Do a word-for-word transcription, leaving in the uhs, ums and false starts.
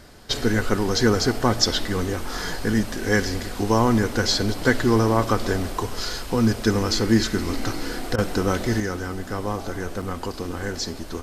Esperiakadulla siellä se patsaskin on ja Elite Helsinki-kuva on ja tässä nyt näkyy oleva akateemikko onnittelemassa viisikymmentä vuotta täyttävää kirjailijaa, mikä on Valtaria tämän kotona Helsinki.